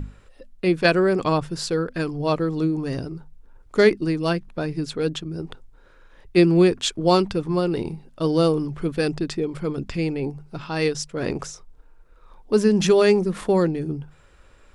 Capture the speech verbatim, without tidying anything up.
A veteran officer and Waterloo man, greatly liked by his regiment, in which want of money alone prevented him from attaining the highest ranks, was enjoying the forenoon